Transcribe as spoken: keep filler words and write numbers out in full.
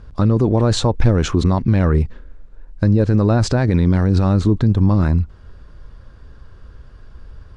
I know that what I saw perish was not Mary, and yet in the last agony Mary's eyes looked into mine.